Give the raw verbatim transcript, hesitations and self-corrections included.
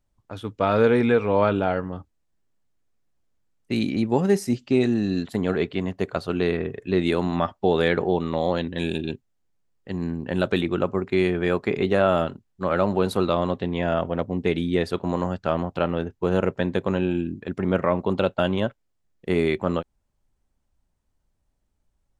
a su padre y le roba el arma. Sí, y vos decís que el señor X en este caso le, le dio más poder o no en el, en, en la película, porque veo que ella no era un buen soldado, no tenía buena puntería, eso como nos estaba mostrando. Y después de repente con el, el primer round contra Tania, eh, cuando